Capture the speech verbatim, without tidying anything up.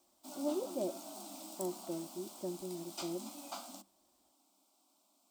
What is it? asked Dorothy, jumping out of bed.